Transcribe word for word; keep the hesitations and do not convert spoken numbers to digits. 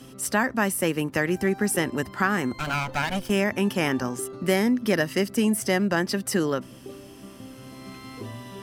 Start by saving thirty-three percent with Prime on all body care and candles. Then get a fifteen stem bunch of tulip.